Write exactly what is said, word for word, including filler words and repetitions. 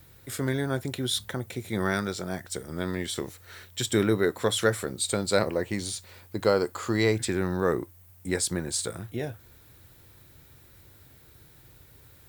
familiar, and I think he was kind of kicking around as an actor, and then when you sort of just do a little bit of cross-reference, turns out like he's the guy that created and wrote Yes Minister. Yeah.